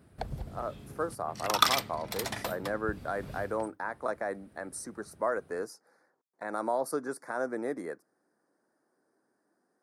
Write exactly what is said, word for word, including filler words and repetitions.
Uh, first off, I don't talk politics. I never, I, I don't act like I am super smart at this. And I'm also just kind of an idiot.